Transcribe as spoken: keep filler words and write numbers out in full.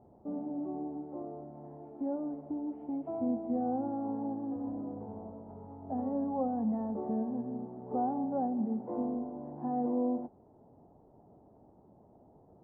修行是使者，而我那个慌乱的心还无